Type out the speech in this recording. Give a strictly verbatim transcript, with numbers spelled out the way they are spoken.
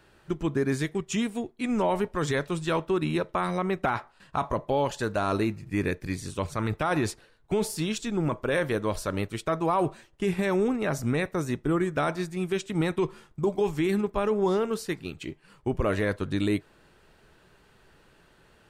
do Poder Executivo e nove projetos de autoria parlamentar. A proposta da Lei de Diretrizes Orçamentárias consiste numa prévia do orçamento estadual que reúne as metas e prioridades de investimento do governo para o ano seguinte. O projeto de lei